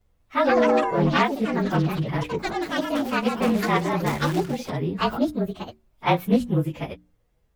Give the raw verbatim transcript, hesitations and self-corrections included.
Hallo und herzlich willkommen zum Podcast. Ich bin Sarah als Nicht-Musikerin. Als Nicht-Musikerin.